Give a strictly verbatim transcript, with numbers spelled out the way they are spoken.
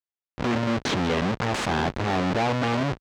คุณเขียนภาษาไทยได้ไหม